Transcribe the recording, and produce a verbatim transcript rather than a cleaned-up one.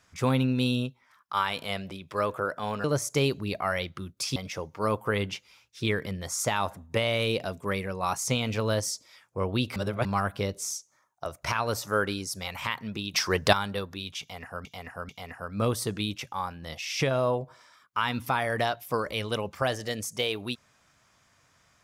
Joining me, I am the broker owner of Real Estate. We are a boutique residential brokerage here in the South Bay of Greater Los Angeles, where we cover the markets of Palos Verdes, Manhattan Beach, Redondo Beach, and Her and Her and Hermosa Beach on this show. I'm fired up for a little President's Day week.